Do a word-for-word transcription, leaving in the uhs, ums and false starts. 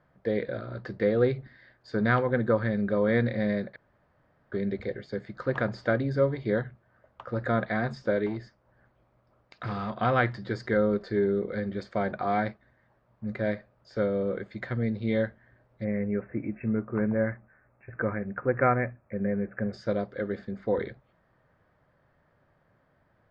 day, uh, to daily. So now we're going to go ahead and go in and indicator. So if you click on studies over here, click on add studies. Uh, I like to just go to and just find I. Okay, so if you come in here and you'll see Ichimoku in there, just go ahead and click on it, and then it's going to set up everything for you.